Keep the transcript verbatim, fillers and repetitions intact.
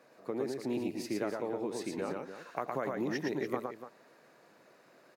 Konec knihy Cyriakovho syna, ako aj dnešné evanjelium